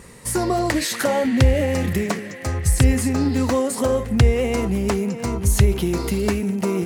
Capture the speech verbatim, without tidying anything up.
Самалышкан эрди сезимди козгоп менин секетимди